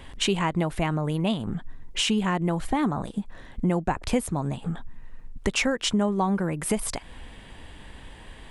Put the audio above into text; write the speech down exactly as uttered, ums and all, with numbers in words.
She had no family name. She had no family, no baptismal name. The church no longer existed.